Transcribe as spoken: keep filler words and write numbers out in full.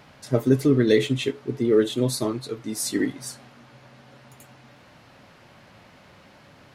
have little relationship with the original songs of these series.